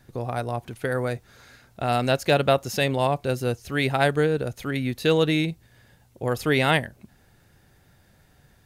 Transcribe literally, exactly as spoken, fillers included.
High lofted fairway. Um, that's got about the same loft as a three hybrid, a three utility, or a three iron.